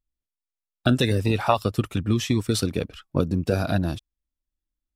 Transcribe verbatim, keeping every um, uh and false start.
أنتج هذه الحلقة تركي البلوشي وفيصل جابر، وقدمتها أنا